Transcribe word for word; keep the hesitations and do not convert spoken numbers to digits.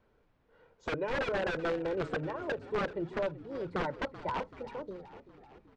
So now we're at our main menu. So now let's do a control V to our bookshelf. Control V.